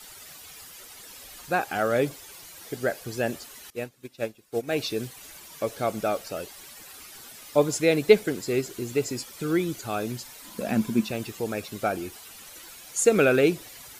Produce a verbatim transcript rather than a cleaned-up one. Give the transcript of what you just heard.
That arrow could represent the enthalpy change of formation of carbon dioxide. Obviously the only difference is, is this is three times the enthalpy change of formation value. Similarly,